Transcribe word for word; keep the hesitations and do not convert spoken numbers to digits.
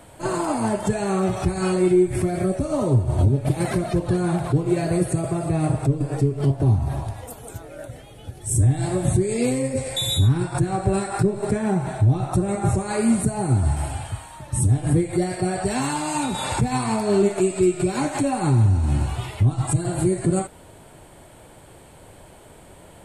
Ada kali di Ferroto Buka buka Mulia Desa Bandar Tunjuk apa servis ada melakukan Watran Faiza servis jatah jauh kali ini gagal servis